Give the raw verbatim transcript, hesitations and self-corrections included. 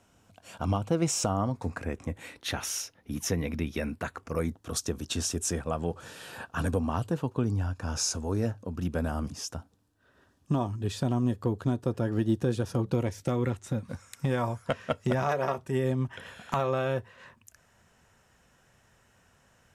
A máte vy sám konkrétně čas jít se někdy jen tak projít, prostě vyčistit si hlavu? A nebo máte v okolí nějaká svoje oblíbená místa? No, když se na mě kouknete, tak vidíte, že jsou to restaurace. Jo, já rád jim, ale